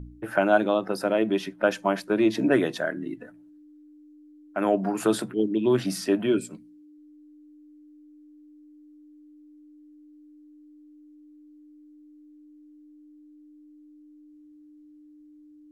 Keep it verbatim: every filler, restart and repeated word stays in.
Fener, Galatasaray, Beşiktaş maçları için de geçerliydi. Hani o Bursasporluluğu hissediyorsun.